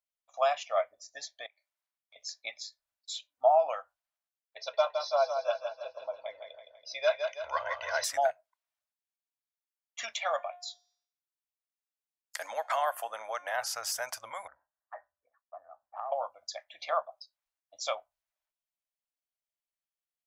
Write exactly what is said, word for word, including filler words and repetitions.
flash drive. It's this big. It's it's smaller. It's about the size of that. that, that, that, that, that. You see that? Right. Yeah, I see Small. that. Two terabytes. And more powerful than what NASA sent to the moon. I don't know power, but it's got two terabytes. And so